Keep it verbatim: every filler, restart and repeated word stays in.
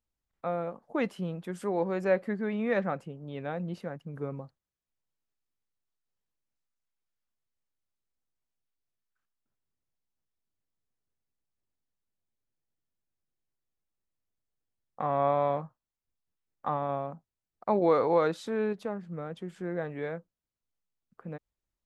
呃，会听，就是我会在 Q Q 音乐上听。你呢？你喜欢听歌吗？啊啊啊！我我是叫什么？就是感觉。